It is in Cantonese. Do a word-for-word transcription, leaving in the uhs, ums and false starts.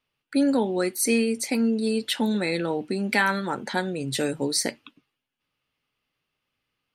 邊個會知青衣涌尾路邊間雲吞麵最好食